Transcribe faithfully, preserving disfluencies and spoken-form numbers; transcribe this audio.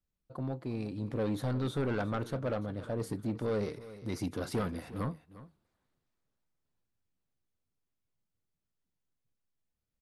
como que improvisando sobre la marcha para manejar este tipo de, de situaciones, ¿no?